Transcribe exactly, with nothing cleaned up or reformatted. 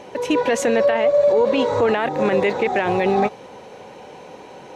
अच्छी प्रसन्नता है, वो भी कोणार्क मंदिर के प्रांगण में।